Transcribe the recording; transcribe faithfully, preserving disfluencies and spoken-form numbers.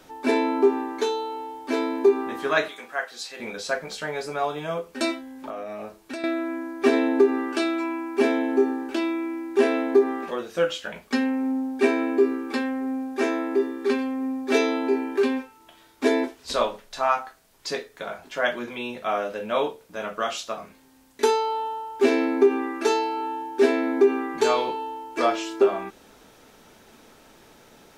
And if you like, you can practice hitting the second string as the melody note. Uh, or the third string. So, tak, tick, uh, try it with me, uh, the note, then a brush thumb. Note, brush thumb.